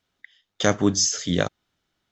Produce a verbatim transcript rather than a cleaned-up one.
Capodistria